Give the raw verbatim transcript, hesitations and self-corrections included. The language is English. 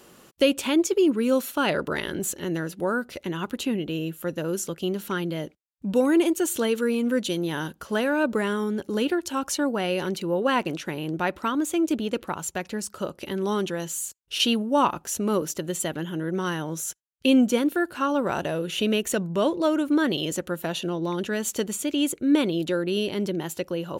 They tend to be real firebrands, and there's work and opportunity for those looking to find it. Born into slavery in Virginia, Clara Brown later talks her way onto a wagon train by promising to be the prospector's cook and laundress. She walks most of the seven hundred miles. In Denver, Colorado, she makes a boatload of money as a professional laundress to the city's many dirty and domestically hopeless